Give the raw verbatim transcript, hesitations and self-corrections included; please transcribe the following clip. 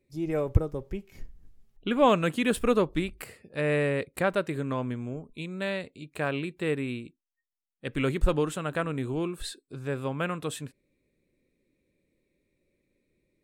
Κύριο πρώτο πικ. Λοιπόν, ο κύριος πρώτο πικ, ε, κατά τη γνώμη μου, είναι η καλύτερη επιλογή που θα μπορούσαν να κάνουν οι Wolves δεδομένων των συνθήκων.